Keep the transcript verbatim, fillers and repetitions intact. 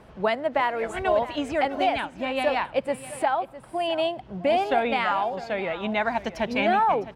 when the battery's full. No, it's easier to clean out. Yeah, yeah, so yeah. It's a self-cleaning bin we'll show you now. That. We'll show you that. You never have to touch anything. No.